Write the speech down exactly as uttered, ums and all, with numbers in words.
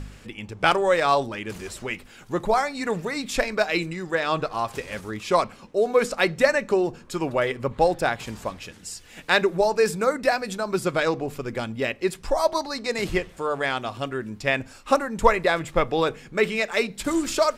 into Battle Royale later this week, requiring you to rechamber a new round after every shot, almost identical to the way the bolt action functions. And while there's no damage numbers available for the gun yet, it's probably going to hit for around one hundred ten, one hundred twenty damage per bullet, making it a two-shot